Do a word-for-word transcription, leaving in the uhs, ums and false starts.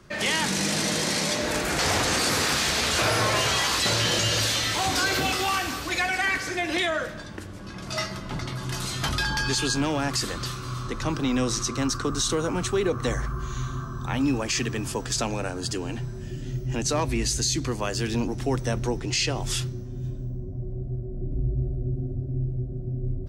Yeah. Oh, nine one one! We got an accident here! This was no accident. The company knows it's against code to store that much weight up there. I knew I should have been focused on what I was doing. And it's obvious the supervisor didn't report that broken shelf.